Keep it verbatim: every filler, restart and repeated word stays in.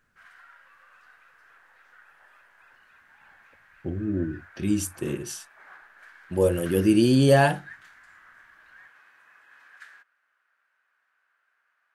Uh, tristes. Bueno, yo diría